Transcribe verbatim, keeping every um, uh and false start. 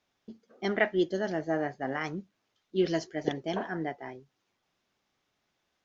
Hem recollit totes les dades de l'any i us les presentem amb detall.